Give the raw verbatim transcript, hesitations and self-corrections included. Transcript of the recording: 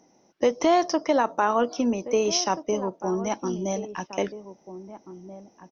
Peut-être que la parole qui m'était échappée répondait en elle à quelque